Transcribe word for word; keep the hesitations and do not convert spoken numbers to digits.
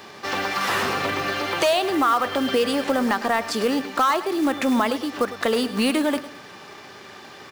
தேனி மாவட்டம் பெரியகுளம் நகராட்சியில் காய்கறி மற்றும் மளிகை பொருட்களை வீடுகளுக்கு